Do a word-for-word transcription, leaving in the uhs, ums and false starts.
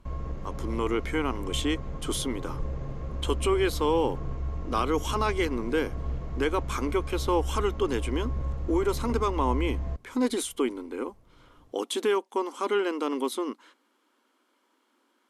분노를 표현하는 것이 좋습니다. 저쪽에서 나를 화나게 했는데 내가 반격해서 화를 또 내주면 오히려 상대방 마음이 편해질 수도 있는데요. 어찌되었건 화를 낸다는 것은